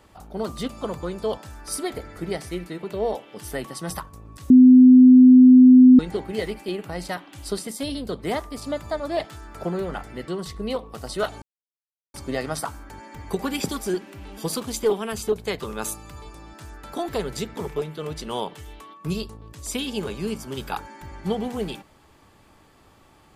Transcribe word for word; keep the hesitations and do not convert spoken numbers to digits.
このじゅっこのポイントを全てクリアしているということをお伝えいたしました。ポイントをクリアできている会社、そして製品と出会ってしまったので、このようなネットの仕組みを私は作り上げました。ここで一つ補足してお話しておきたいと思います。今回のじゅっこのポイントのうちのに、製品は唯一無二かの部分に